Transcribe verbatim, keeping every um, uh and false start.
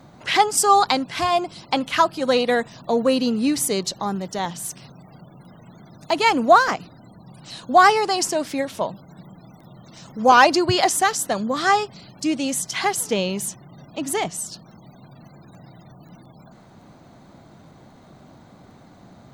Pencil and pen and calculator awaiting usage on the desk. Again, why? Why are they so fearful? Why do we assess them? Why do these test days exist?